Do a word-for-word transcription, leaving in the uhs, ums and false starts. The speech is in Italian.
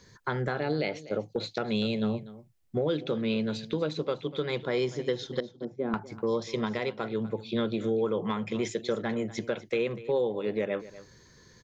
Andare all'estero costa meno, molto meno. Se tu vai soprattutto nei paesi del sud-est asiatico, sì, magari paghi un pochino di volo, ma anche lì se ti organizzi per tempo, voglio dire,